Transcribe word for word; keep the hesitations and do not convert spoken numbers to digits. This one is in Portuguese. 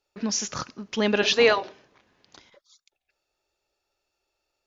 Não sei se te te lembras dele.